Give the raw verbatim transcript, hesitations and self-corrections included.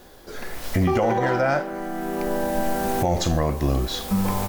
and you don't hear that, Lonesome Road Blues.